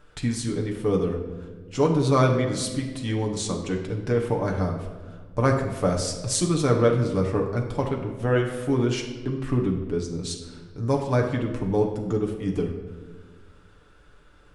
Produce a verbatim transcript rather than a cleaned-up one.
tease you any further. John desired me to speak to you on the subject, and therefore I have. But I confess, as soon as I read his letter, I thought it a very foolish, imprudent business, and not likely to promote the good of either.